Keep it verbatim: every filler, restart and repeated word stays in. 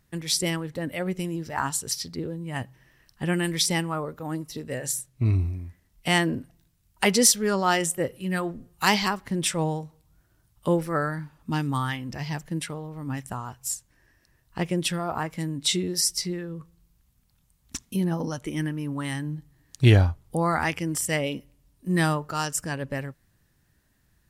understand we've done everything you've asked us to do, and yet I don't understand why we're going through this. Mm-hmm. And I just realized that, you know, I have control over my mind. I have control over my thoughts. I can try, I can choose to, you know, let the enemy win. Yeah. Or I can say, no, God's got a better.